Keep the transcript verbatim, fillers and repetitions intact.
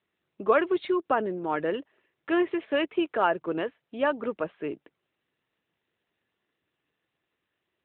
گۄڈٕ وٕچھِو پنٕنۍ ماڈل کٲنٛسہِ سٲتھی کارکُنس یا گروپس سۭتۍ۔